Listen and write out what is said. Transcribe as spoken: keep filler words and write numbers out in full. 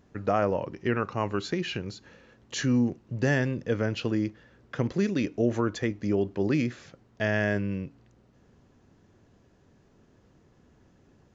dialogue, inner conversations, to then eventually completely overtake the old belief and